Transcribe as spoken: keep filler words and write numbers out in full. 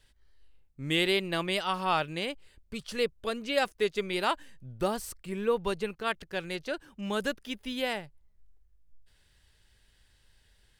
मेरे नमें आहार ने पिछले पं'जें हफ्तें च मेरा दस किलो वजन घट्ट करने च मदद कीती ऐ।